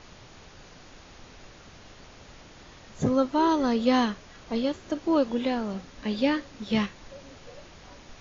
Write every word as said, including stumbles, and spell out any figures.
Целовала я, а я с тобой гуляла, а я, я.